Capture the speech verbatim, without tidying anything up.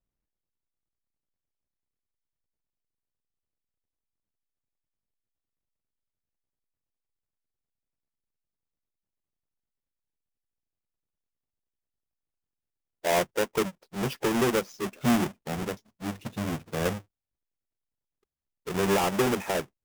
أعتقد مش كله بس كتير، يعني بس كتير كتير، فاهم؟ من اللي عندهم الحاجة.